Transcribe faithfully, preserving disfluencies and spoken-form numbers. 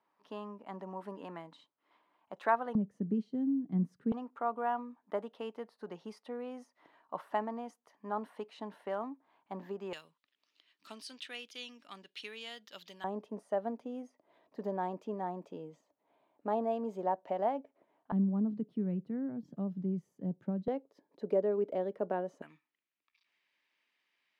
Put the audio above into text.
and the moving image, a traveling exhibition and screening program dedicated to the histories of feminist non-fiction film and video, concentrating on the period of the nineteen seventies to the nineteen nineties. My name is Ila Peleg. I'm one of the curators of this uh, project, together with Erika Balsam.